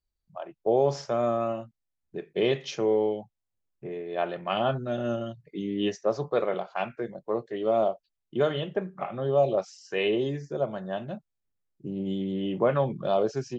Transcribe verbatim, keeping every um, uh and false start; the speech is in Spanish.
mariposa, de pecho, eh, alemana, y está súper relajante. Me acuerdo que iba, iba bien temprano, iba a las seis de la mañana, y bueno, a veces sí